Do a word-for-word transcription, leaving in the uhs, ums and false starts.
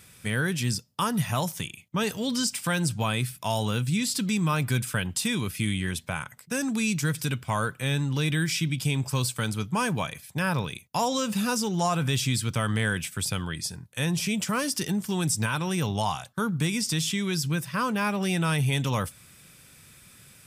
Marriage is unhealthy. My oldest friend's wife, Olive, used to be my good friend too a few years back. Then we drifted apart and later she became close friends with my wife, Natalie. Olive has a lot of issues with our marriage for some reason, and she tries to influence Natalie a lot. Her biggest issue is with how Natalie and I handle our